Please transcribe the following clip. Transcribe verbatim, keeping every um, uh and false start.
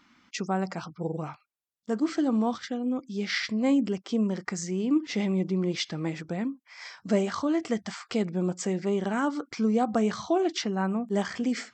תשובה לכך ברורה. לגוף ולמוח שלנו יש שני דלקים מרכזיים שהם יודעים להשתמש בהם, והיכולת לתפקד במצבי רעב תלויה ביכולת שלנו להחליף